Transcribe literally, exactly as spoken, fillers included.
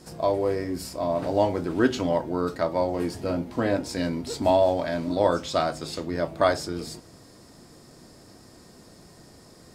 Always, um, along with the original artwork, I've always done prints in small and large sizes, so we have prices